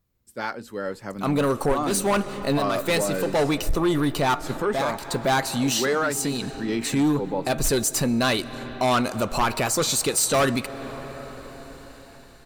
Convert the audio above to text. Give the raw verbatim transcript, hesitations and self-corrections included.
That is where I was having. I'm going to record fun. this one, and then my uh, Fantasy Football Week three recap so first back off, to back. So you should where be seeing two episodes tonight on the podcast. Let's just get started. Because